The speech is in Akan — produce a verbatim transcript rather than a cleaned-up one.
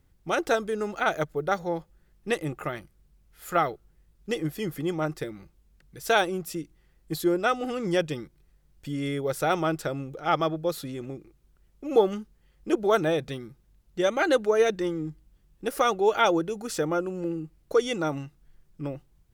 Mantam binom a ɛpo da hɔ ne nkran, fraw ne mfimfini mantam mu. Na saa nti, nsuonam ho nyɛ den pii wɔ saa mantam a mabobɔ so yi mu. Mmom, ne boɔ na ɛyɛ den. Deɛ ɛma ne boɔ yɛ den ne fangoo a wɔde gu hyɛma no mu kɔyi nam no